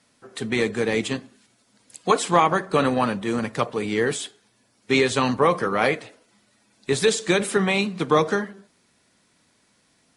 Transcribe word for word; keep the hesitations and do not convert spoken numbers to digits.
to be a good agent? What's Robert going to want to do in a couple of years? Be his own broker, right? Is this good for me, the broker?